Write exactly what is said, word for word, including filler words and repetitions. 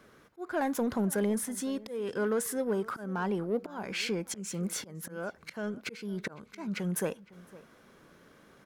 乌克兰总统泽连斯基对俄罗斯围困马里乌波尔市进行谴责，称这是一种战争罪。